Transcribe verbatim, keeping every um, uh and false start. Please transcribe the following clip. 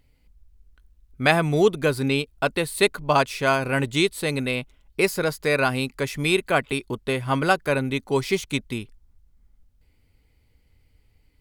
ਮਹਿਮੂਦ ਗ਼ਜ਼ਨੀ ਅਤੇ ਸਿੱਖ ਬਾਦਸ਼ਾਹ ਰਣਜੀਤ ਸਿੰਘ ਨੇ ਇਸ ਰਸਤੇ ਰਾਹੀਂ ਕਸ਼ਮੀਰ ਘਾਟੀ ਉੱਤੇ ਹਮਲਾ ਕਰਨ ਦੀ ਕੋਸ਼ਿਸ਼ ਕੀਤੀ।